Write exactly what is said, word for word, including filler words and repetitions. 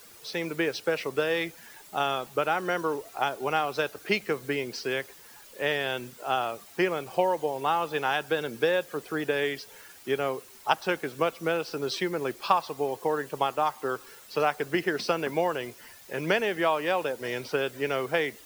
seemed to be a special day. Uh, but I remember I, when I was at the peak of being sick and uh, feeling horrible and lousy, and I had been in bed for three days, you know, I took as much medicine as humanly possible, according to my doctor, so that I could be here Sunday morning. And many of y'all yelled at me and said, you know, hey,